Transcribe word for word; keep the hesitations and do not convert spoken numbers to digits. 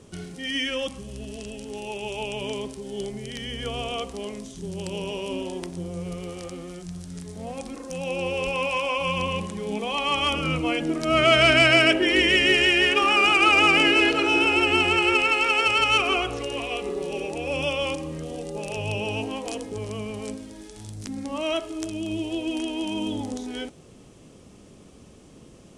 Io tuo, tu mia consorte, avrò più l'alma intrepida, il braccio avrò più forte, ma tu